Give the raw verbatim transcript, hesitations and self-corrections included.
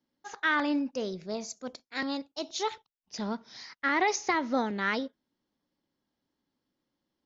Adroddodd Alun Davies bod angen edrych eto ar y safonau